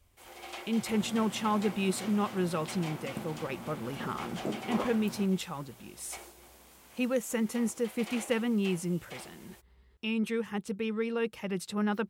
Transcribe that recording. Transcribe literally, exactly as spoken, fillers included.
intentional child abuse not resulting in death or great bodily harm, and permitting child abuse. He was sentenced to fifty-seven years in prison. Andrew had to be relocated to another